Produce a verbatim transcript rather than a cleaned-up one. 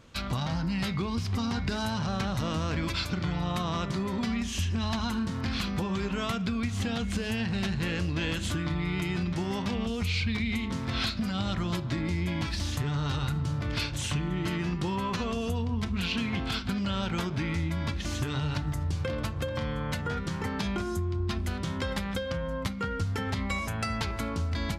Пане господарю, радуйся, ой, радуйся, земле, Син Божий народився, Син Божий народився.